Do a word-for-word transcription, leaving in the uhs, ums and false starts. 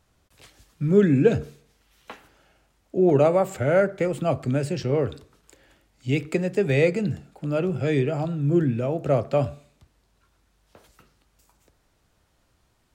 Mulle. Ola var fælt til å snakke med seg selv. Gikk han etter vegen, kunne du høre han mulla og prata.